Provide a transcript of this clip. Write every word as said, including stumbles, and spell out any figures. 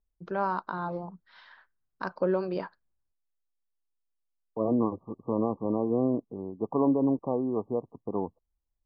ejemplo, a, a, a Colombia. Bueno, su- suena, suena bien. Eh, yo a Colombia nunca he ido, ¿cierto? Pero